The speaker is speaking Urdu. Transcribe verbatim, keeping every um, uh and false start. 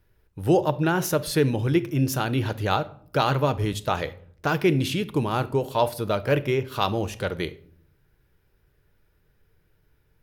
وہ اپنا سب سے مہلک انسانی ہتھیار، کاروا بھیجتا ہے تاکہ نشیت کمار کو خوفزدہ کر کے خاموش کر دے۔